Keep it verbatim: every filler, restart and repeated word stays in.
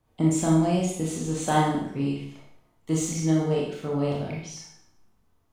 In some ways, this is a silent grief. This is no wake for wailers.